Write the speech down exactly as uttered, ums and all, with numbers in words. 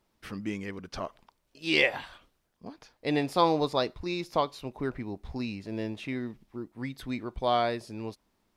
from being able to talk. Yeah. What? And then someone was like, please talk to some queer people, please. And then she re- retweet replies and was